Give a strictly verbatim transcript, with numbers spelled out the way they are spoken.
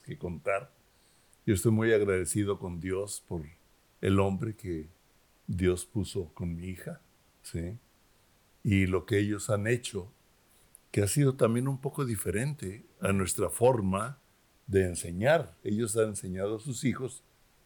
que contar. Yo estoy muy agradecido con Dios por el hombre que Dios puso con mi hija, ¿sí? Y lo que ellos han hecho, que ha sido también un poco diferente a nuestra forma de enseñar. Ellos han enseñado a sus hijos